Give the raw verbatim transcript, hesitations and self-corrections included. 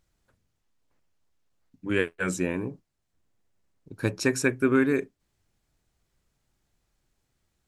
Bu yaz yani. Kaçacaksak da böyle